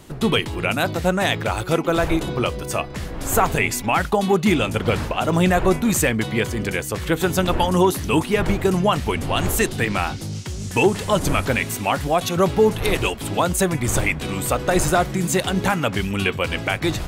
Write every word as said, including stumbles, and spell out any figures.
दुवै पुराना तथा नयाँ ग्राहकहरूका लागि उपलब्ध छ। साथै स्मार्ट कम्बो डिल अन्तर्गत बाह्र महिनाको दुई सय Mbps internet सब्सक्रिप्सनसँग पाउनुहोस् Nokia बिकन one point one सित्तैमा। Boat Ultima connect smart watch र बोट एडोप्स वन सेभेन्टी सहित रु सत्ताइस हजार तीन सय अन्ठानब्बे मूल्य पर्ने प्याकेज